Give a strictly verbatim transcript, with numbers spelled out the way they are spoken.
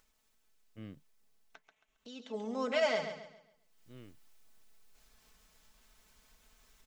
음, 이 동물은 음.